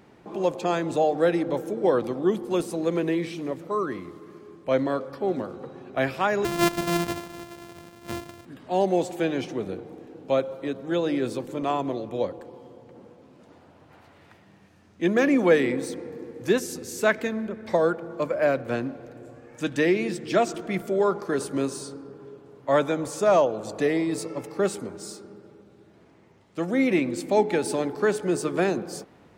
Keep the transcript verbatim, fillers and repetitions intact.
A couple of times already before, The Ruthless Elimination of Hurry by Mark Comer. I highly... almost finished with it, but it really is a phenomenal book. In many ways, this second part of Advent, the days just before Christmas, are themselves days of Christmas. The readings focus on Christmas events.